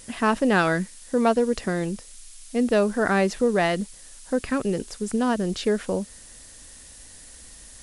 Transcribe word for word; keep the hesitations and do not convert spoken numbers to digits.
half an hour her mother returned, and though her eyes were red, her countenance was not uncheerful.